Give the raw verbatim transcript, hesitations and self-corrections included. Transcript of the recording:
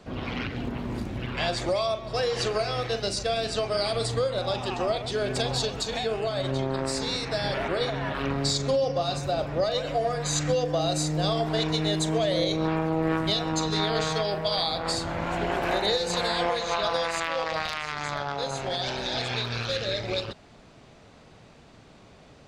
As Rob plays around in the skies over Abbotsford, I'd like to direct your attention to your right. You can see that great school bus, that bright orange school bus, now making its way into the air show box. It is an average yellow school bus, except this one has been fitted with